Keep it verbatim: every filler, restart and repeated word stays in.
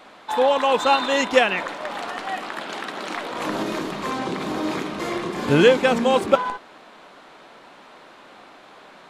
två noll Sandviken. Lukas Mossberg.